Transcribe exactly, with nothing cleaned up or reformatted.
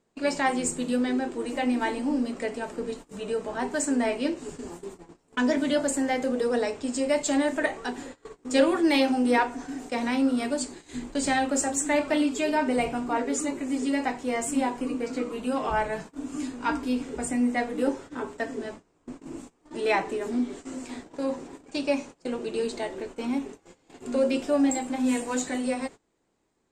Request आज इस video में मैं पूरी करने वाली हूँ। उम्मीद करती हूँ आपको वीडियो बहुत पसंद आएगी। अगर वीडियो पसंद आए तो वीडियो को लाइक कीजिएगा। चैनल पर जरूर नए होंगे आप, कहना ही नहीं है कुछ, तो चैनल को सब्सक्राइब कर लीजिएगा। बेल आइकन कॉल पे सिलेक्ट कर दीजिएगा ताकि ऐसी आपकी रिक्वेस्टेड वीडियो और आपकी पसंदीदा वीडियो आप तक मैं ले आती रहूं। तो ठीक है, चलो वीडियो स्टार्ट करते हैं। तो देखियो मैंने अपना हेयर वॉश कर लिया है।